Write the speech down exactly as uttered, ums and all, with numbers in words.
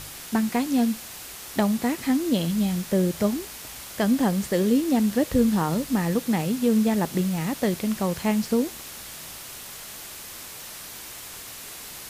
Băng cá nhân. Động tác hắn nhẹ nhàng từ tốn, cẩn thận xử lý nhanh vết thương hở mà lúc nãy Dương Gia Lập bị ngã từ trên cầu thang xuống.